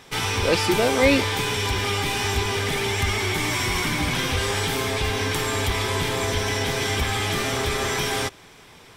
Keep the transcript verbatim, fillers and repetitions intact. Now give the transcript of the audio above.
Did I see that right?